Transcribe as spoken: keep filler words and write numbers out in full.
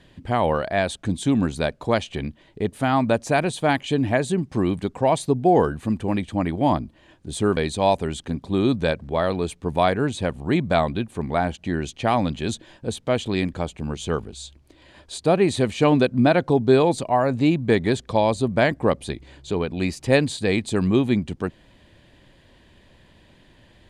Power asked consumers that question. It found that satisfaction has improved across the board from twenty twenty-one. The survey's authors conclude that wireless providers have rebounded from last year's challenges, especially in customer service. Studies have shown that medical bills are the biggest cause of bankruptcy, so at least ten states are moving to protect